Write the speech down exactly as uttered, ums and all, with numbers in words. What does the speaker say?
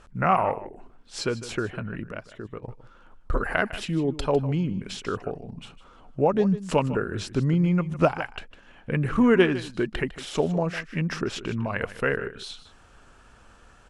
"Now," said Sir Henry Baskerville, "perhaps you will tell me, Mister Holmes, what in thunder is the meaning of that, and who it is that takes so much interest in my affairs?"